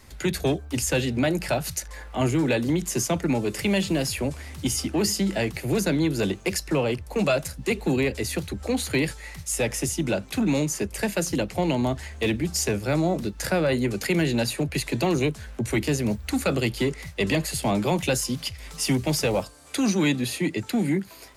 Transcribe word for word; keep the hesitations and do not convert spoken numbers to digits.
Plus trop, il s'agit de Minecraft, un jeu où la limite c'est simplement votre imagination. Ici aussi, avec vos amis, vous allez explorer, combattre, découvrir et surtout construire. C'est accessible à tout le monde, c'est très facile à prendre en main et le but c'est vraiment de travailler votre imagination puisque dans le jeu, vous pouvez quasiment tout fabriquer et bien que ce soit un grand classique, si vous pensez avoir tout joué dessus et tout vu,